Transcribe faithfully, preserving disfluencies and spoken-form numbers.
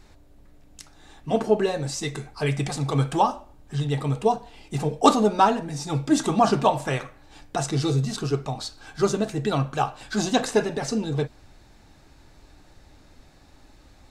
Mon problème, c'est qu'avec des personnes comme toi, je dis bien comme toi, ils font autant de mal, mais sinon plus que moi je peux en faire. Parce que j'ose dire ce que je pense. J'ose mettre les pieds dans le plat. J'ose dire que certaines personnes ne devraient pas.